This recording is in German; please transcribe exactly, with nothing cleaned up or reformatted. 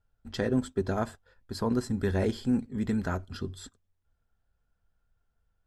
Entscheidungsbedarf, besonders in Bereichen wie dem Datenschutz.